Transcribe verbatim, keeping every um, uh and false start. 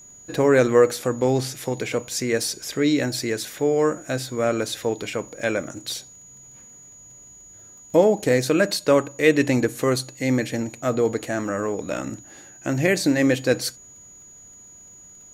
The tutorial works for both Photoshop C S three and C S four as well as Photoshop Elements. Okay, so let's start editing the first image in Adobe Camera Raw then. And here's an image that's